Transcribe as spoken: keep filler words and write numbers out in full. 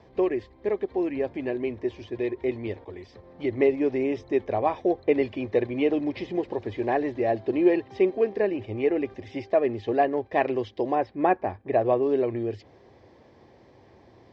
pero que podría finalmente suceder el miércoles. Y en medio de este trabajo, en el que intervinieron muchísimos profesionales de alto nivel, se encuentra el ingeniero electricista venezolano Carlos Tomás Mata, graduado de la Universidad